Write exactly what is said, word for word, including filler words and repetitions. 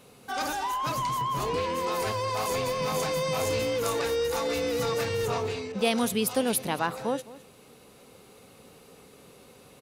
Ya hemos visto los trabajos